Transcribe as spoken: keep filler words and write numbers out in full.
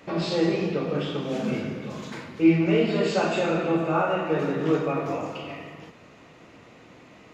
inserito questo momento, il mese sacerdotale per le due parrocchie.